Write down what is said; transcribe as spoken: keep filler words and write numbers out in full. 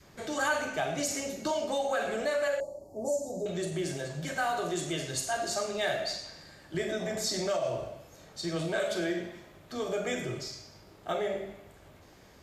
Too radical. These things don't go well. You never move in this business. Get out of this business. Study something else. Little did she know, she was nurturing two of the Beatles. I mean,